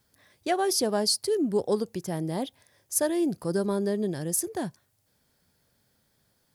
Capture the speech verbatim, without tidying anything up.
Yavaş yavaş tüm bu olup bitenler sarayın kodamanlarının arasında